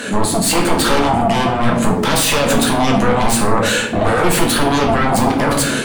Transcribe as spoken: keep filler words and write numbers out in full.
wo es ein Zirkeltraining gegeben hat, wo Passschärfe trainiert worden ist, wo Läufe trainiert worden sind, auch